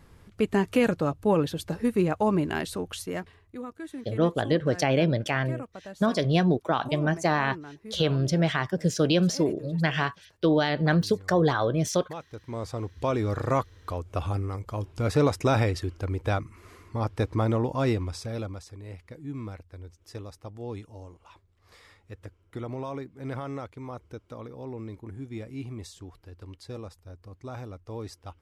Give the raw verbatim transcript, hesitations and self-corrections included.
pitää kertoa puolisosta hyviä ominaisuuksia. อย่างโรคหลอดเลือดหัวใจได้เหมือนกันนอกจากนี้หมูกรอบยังมักจะเค็มใช่ไหมคะก็คือโซเดียมสูงนะคะตัวน้ำซุปเกาเหลาเนี่ยสด Mä ajattelin, että mä oon saanut paljon rakkautta Hannan kautta ja sellaista läheisyyttä, mitä mä ajattelin, että mä en ollut aiemmassa elämässäni ehkä ymmärtänyt, että sellaista voi olla. Että kyllä mulla oli ennen Hannaakin, mä ajattelin, että oli ollut niin kuin hyviä ihmissuhteita, mutta sellaista, että oot lähellä toista